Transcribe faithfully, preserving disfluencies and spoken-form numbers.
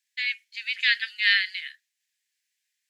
ในชีวิตการทำงานเนี่ย